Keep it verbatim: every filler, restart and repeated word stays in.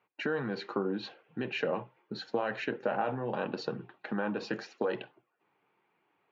During this cruise, "Mitscher" was flagship for Admiral Anderson, Commander Sixth Fleet.